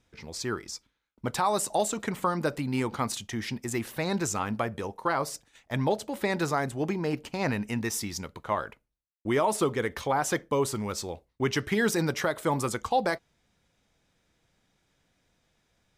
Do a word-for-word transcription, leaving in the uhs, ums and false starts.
original series. Matalas also confirmed that the Neo Constitution is a fan design by Bill Krause, and multiple fan designs will be made canon in this season of Picard. We also get a classic bosun whistle, which appears in the Trek films as a callback